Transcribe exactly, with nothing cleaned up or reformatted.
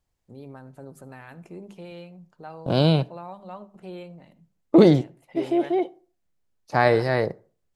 นี่มันสนุกสนานคืนเคงเราอืมเป็นนักร้องร้องเพลงเนี่ยอุ้ยเนี่ยเพลงนี้ไหมใช่อ่ะใช่